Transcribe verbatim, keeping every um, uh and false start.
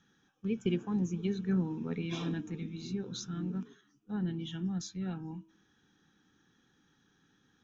muri telefoni zigezweho bareba na televiziyo usanga bananije amaso yabo